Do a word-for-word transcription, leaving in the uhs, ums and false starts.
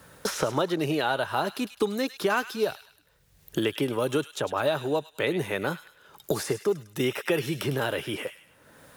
समझ नहीं आ रहा कि तुमने क्या किया, लेकिन वह जो चबाया हुआ पेन है ना, उसे तो देखकर ही घिन आ रही है।